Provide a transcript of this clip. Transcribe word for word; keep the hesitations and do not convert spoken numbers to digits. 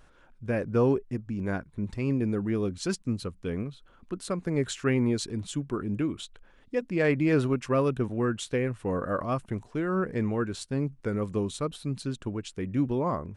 that though it be not contained in the real existence of things, but something extraneous and superinduced, yet the ideas which relative words stand for are often clearer and more distinct than of those substances to which they do belong,